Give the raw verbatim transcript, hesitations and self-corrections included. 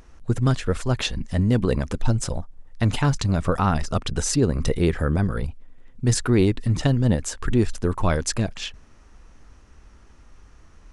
with much reflection and nibbling of the pencil, and casting of her eyes up to the ceiling to aid her memory, Miss Greaves in ten minutes produced the required sketch.